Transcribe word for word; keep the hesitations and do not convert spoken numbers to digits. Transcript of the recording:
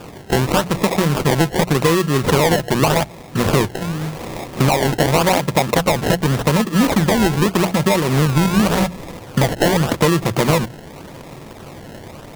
وينفعش الطفل مش موجود بشكل جيد والشوارع كلها نفاس. لو الكهرباء بتنقطع بشكل مستمر ممكن زي البيوت اللي احنا فيها، لان دي دي مسألة مختلفة تماما.